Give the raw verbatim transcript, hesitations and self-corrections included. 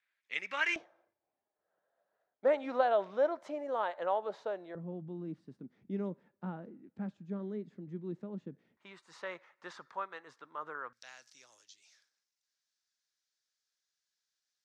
Anybody? Man, you let a little teeny lie, and all of a sudden, your whole belief system. You know, uh, Pastor John Leach from Jubilee Fellowship, he used to say, disappointment is the mother of bad theology.